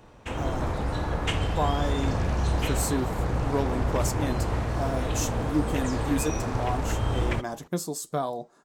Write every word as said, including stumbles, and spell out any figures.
uh, by Forsooth rolling plus int, uh, you can use it to launch a magic missile spell